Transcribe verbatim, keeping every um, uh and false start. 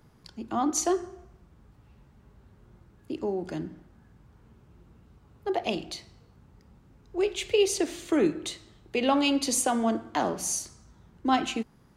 The answer? The organ. Number eight. Which piece of fruit belonging to someone else might you